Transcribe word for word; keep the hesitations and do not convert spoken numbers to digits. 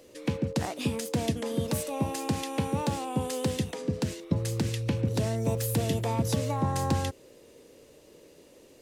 but hands beg me to stay. Your lips say that you love